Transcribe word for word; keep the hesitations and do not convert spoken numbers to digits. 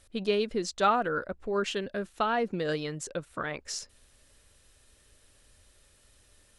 He gave his daughter a portion of five millions of francs.